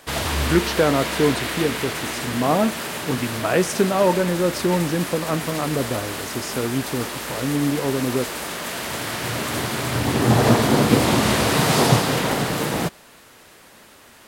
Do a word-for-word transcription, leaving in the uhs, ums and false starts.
Glücksstern-Aktion zum vierundvierzigsten Mal und die meisten Organisationen sind von Anfang an dabei. Das ist äh, wie zum Beispiel vor allen Dingen die Organisation.